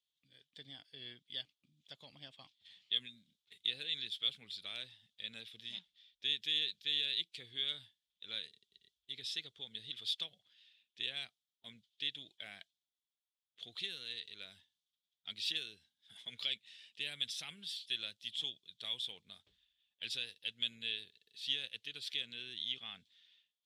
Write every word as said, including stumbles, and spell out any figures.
den her, øh, ja, der kommer herfra. Jamen, jeg havde egentlig et spørgsmål til dig, Anna, fordi ja. det, det, det, jeg ikke kan høre, eller ikke er sikker på, om jeg helt forstår, det er, om det, du er provokeret af, eller engageret omkring, det er, at man sammenstiller de to ja. dagsordner. Altså, at man øh, siger, at det, der sker nede i Iran,